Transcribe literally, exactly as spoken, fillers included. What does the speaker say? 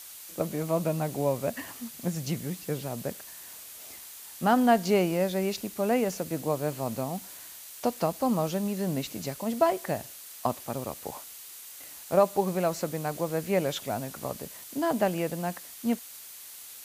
sobie wodę na głowę, zdziwił się Żabek. Mam nadzieję, że jeśli poleję sobie głowę wodą, to to pomoże mi wymyślić jakąś bajkę, odparł Ropuch. Ropuch wylał sobie na głowę wiele szklanek wody. Nadal jednak nie